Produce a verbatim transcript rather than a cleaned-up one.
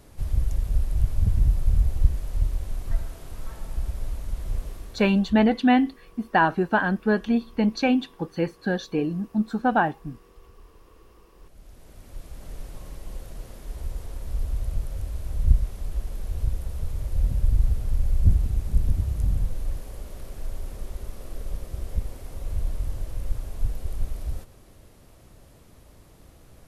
Change Management ist dafür verantwortlich, den Change-Prozess zu erstellen und zu verwalten.